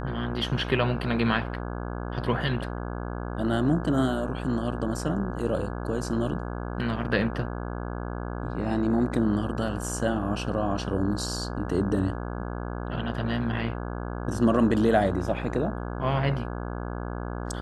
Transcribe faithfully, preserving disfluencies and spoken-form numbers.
انا ما عنديش مشكلة، ممكن اجي معاك. هتروح امتى؟ انا ممكن اروح النهارده مثلا، ايه رايك؟ كويس النهارده. النهاردة امتى؟ يعني ممكن النهارده على الساعه عشرة، عشرة ونص. انت ايه الدنيا؟ انا تمام معايا. بتتمرن بالليل عادي صح كده؟ اه عادي.